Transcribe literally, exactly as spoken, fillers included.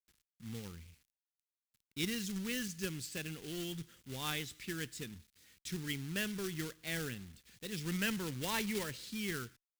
mori. It is wisdom, said an old wise Puritan, to remember your errand. That is, remember why you are here